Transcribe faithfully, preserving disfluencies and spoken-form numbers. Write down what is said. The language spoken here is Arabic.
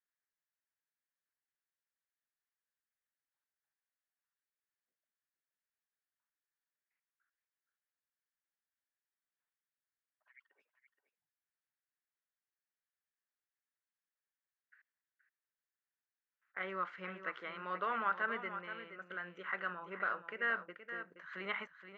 أيوه فهمتك، يعني الموضوع مُعتمد إن مثلًا دي حاجة موهبة أو كده بت بتخلّيني أحس